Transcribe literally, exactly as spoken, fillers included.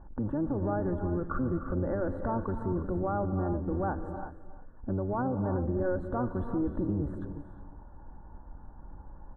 The gentle riders were recruited from the aristocracy of the wild men of the West, and the wild men of the aristocracy of the East.